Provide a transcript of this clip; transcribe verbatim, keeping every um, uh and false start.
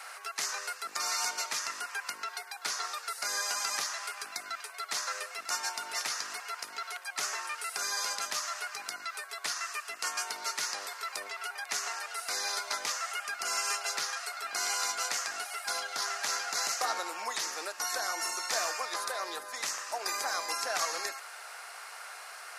Bobbing and weaving at the sound of the bell. Will you stay on your feet? Only time will tell. And if